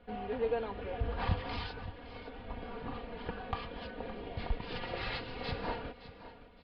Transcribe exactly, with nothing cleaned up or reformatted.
Desligando não, filho.